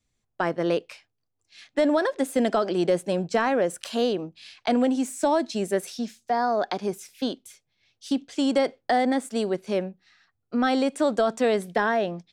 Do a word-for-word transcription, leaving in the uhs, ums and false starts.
by the lake. Then one of the synagogue leaders named Jairus came, and when he saw Jesus, he fell at his feet. He pleaded earnestly with him, "My little daughter is dying.